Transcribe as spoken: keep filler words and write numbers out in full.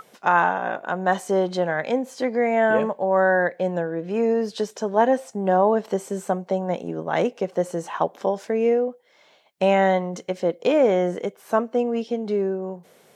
uh, a message in our Instagram yeah. or in the reviews, just to let us know if this is something that you like, if this is helpful for you. And if it is, it's something we can do